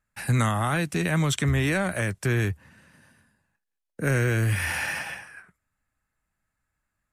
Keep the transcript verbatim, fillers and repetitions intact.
Nej, det er måske mere, at... Øh, øh,